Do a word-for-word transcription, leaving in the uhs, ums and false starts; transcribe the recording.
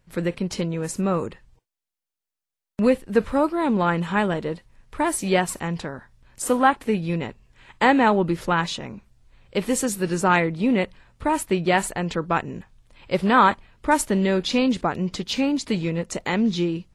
for the continuous mode. With the program line highlighted, press Yes Enter. Select the unit. M L will be flashing. If this is the desired unit, press the Yes Enter button. If not, press the No Change button to change the unit to M G